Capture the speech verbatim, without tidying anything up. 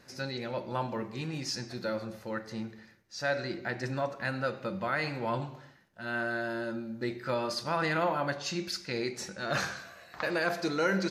Studying a lot Lamborghinis in two thousand fourteen. Sadly, I did not end up uh, buying one um, because, well, you know, I'm a cheapskate uh, and I have to learn to